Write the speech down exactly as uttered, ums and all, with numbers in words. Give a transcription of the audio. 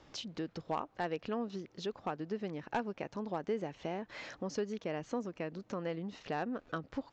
études de droit, avec l'envie, je crois, de devenir avocate en droit des affaires. On se dit qu'elle a sans aucun doute en elle une flamme, un pourquoi